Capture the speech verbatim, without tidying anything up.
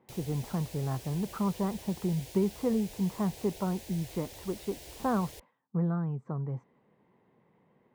In twenty eleven, the project has been bitterly contested by Egypt, which itself relies on this